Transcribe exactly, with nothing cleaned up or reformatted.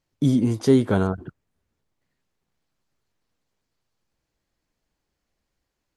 いい、めっちゃいいかな。